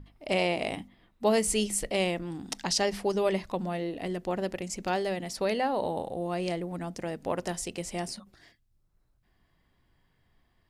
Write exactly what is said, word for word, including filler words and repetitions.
Eh, ¿Vos decís, eh, allá el fútbol es como el, el deporte principal de Venezuela o, o hay algún otro deporte así que sea su...